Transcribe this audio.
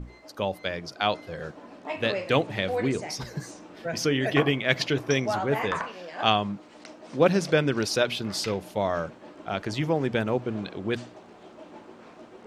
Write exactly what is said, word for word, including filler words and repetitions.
golf bags out there that don't have wheels. Right. So you're getting extra things well, with it. Um, what has been the reception so far? Because uh, you've only been open with